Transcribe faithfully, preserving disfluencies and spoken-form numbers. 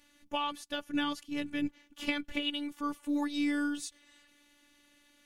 Bob Stefanowski had been campaigning for four years.